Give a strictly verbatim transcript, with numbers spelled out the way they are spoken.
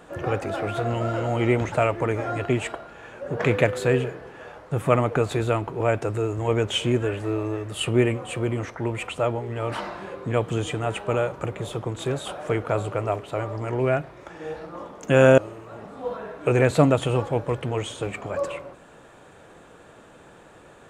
coletivos. Não, não iríamos estar a pôr em risco o que quer que seja, de forma que a decisão correta de não haver descidas, de, de subirem, subirem os clubes que estavam melhor, melhor posicionados para, para que isso acontecesse, foi o caso do Candal, que estava em primeiro lugar. Uh, a direção da Associação de Futebol Porto tomou as decisões corretas.